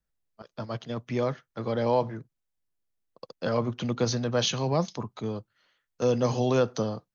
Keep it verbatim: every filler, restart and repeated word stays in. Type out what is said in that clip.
A máquina é o pior. Agora é óbvio. É óbvio que tu no casino vais ser roubado, porque eh, na roleta.